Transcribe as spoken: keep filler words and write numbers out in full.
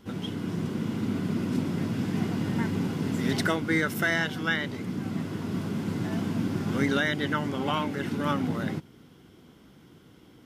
It's going to be a fast landing. We landed on the longest runway.